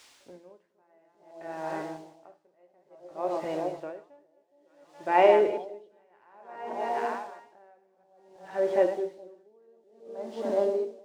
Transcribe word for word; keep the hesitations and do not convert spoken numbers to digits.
im Notfall äh, aus dem Elternhaus rausnehmen sollte, weil ich durch meine Arbeit äh, habe ich halt durch Menschen erlebt,